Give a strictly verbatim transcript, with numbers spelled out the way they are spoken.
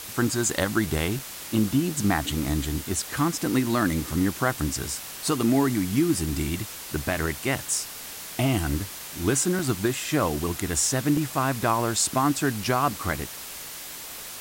Preferences every day? Indeed's matching engine is constantly learning from your preferences, so the more you use Indeed, the better it gets. And listeners of this show will get a seventy-five dollars sponsored job credit